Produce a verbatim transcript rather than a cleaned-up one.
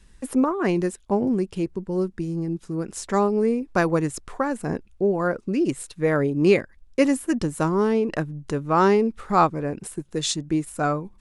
His mind is only capable of being influenced strongly by what is present or at least very near. It is the design of divine providence that this should be so.